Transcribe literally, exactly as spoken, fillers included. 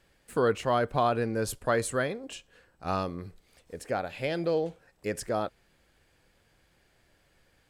for a tripod in this price range. Um, it's got a handle. It's got